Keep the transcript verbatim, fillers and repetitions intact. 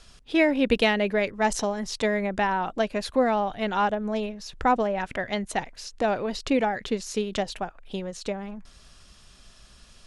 Here he began a great wrestle and stirring about, like a squirrel in autumn leaves, probably after insects, though it was too dark to see just what he was doing.